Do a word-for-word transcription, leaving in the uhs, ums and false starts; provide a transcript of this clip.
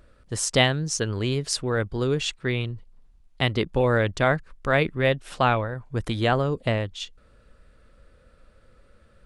The stems and leaves were a bluish green, and it bore a dark, bright red flower with a yellow edge.